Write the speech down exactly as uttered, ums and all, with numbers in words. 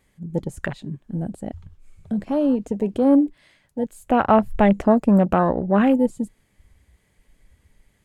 the discussion, and that's it. Okay, to begin, let's start off by talking about why this is